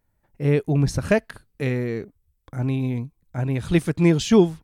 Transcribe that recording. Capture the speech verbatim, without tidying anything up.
הוא משחק, אני, אני אחליף את ניר שוב,